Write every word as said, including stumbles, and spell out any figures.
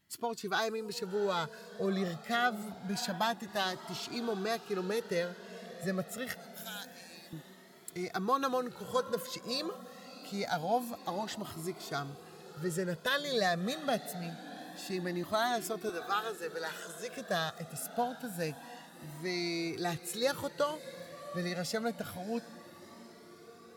ספורט שבעה ימים בשבוע, או לרכב בשבת את ה-תשעים או מאה קילומטר, זה מצריך המון המון כוחות נפשיים, כי הרוב הראש מחזיק שם. וזה נתן לי להאמין בעצמי, שאם אני יכולה לעשות את הדבר הזה, ולהחזיק את, ה- את הספורט הזה, ולהצליח אותו, ולהירשם לתחרות